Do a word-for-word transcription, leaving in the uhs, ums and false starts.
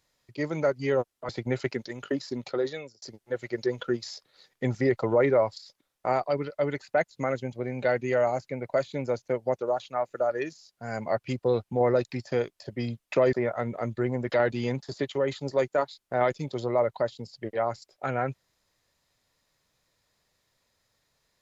Given that year a significant increase in collisions, a significant increase in vehicle write-offs, uh, I would I would expect management within Gardaí are asking the questions as to what the rationale for that is. Um, are people more likely to, to be driving and, and bringing the Gardaí into situations like that? Uh, I think there's a lot of questions to be asked and answered.